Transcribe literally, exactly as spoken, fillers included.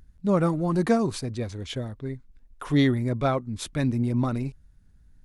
"No, I don't want to go," said Jessica sharply. "Queering about and spending your money."